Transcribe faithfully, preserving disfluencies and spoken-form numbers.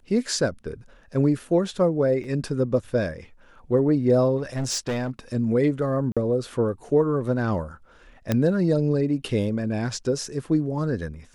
He accepted, and we forced our way into the buffet, where we yelled and stamped and waved our umbrellas for a quarter of an hour, and then a young lady came and asked us if we wanted anything.